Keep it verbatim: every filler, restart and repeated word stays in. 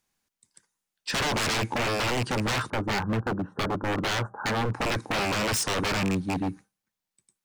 چرا برای گلدانی که وقت و زحمت بیشتری برده است همان پول گلدان ساده را میگیری؟